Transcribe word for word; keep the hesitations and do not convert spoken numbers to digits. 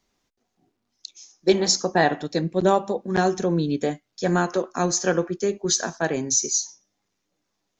Venne scoperto tempo dopo un altro ominide, chiamato Australopithecus afarensis.